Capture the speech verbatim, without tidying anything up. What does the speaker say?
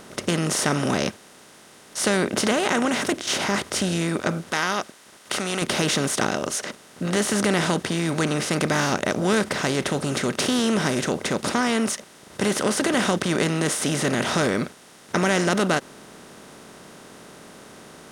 in some way. So today I want to have a chat to you about communication styles. This is going to help you when you think about at work, how you're talking to your team, how you talk to your clients, but it's also going to help you in this season at home. And what I love about